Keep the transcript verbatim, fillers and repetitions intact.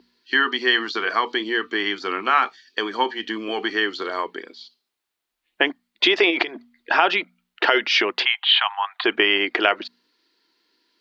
Here are behaviors that are helping, here are behaviors that are not, and we hope you do more behaviors that are helping us. And do you think you can, how do you coach or teach someone to be collaborative?